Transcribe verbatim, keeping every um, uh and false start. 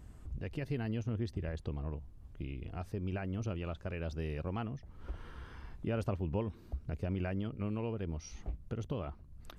De aquí a cien años no existirá esto, Manolo. Y hace mil años había las carreras de romanos y ahora está el fútbol. De aquí a mil años no, no lo veremos. Pero esto da.